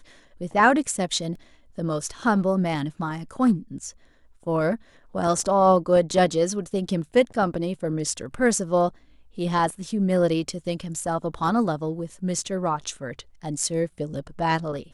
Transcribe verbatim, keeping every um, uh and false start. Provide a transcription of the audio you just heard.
without exception the most humble man of my acquaintance, for, whilst all good judges would think him fit company for Mister Percival, he has the humility to think himself upon a level with Mister Rochfort and Sir Philip Baddely.